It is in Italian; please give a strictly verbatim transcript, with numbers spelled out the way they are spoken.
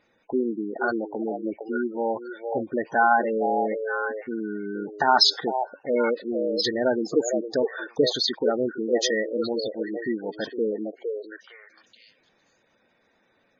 quindi hanno come obiettivo completare mh, task e mh, generare un profitto. Questo sicuramente invece è molto positivo, perché